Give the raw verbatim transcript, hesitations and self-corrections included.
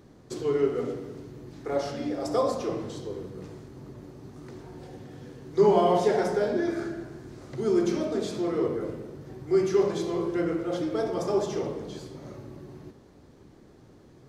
Число ребер прошли, осталось черное число ребер. Ну а у всех остальных было черное число ребер. Мы черное число ребер прошли, поэтому осталось черное число.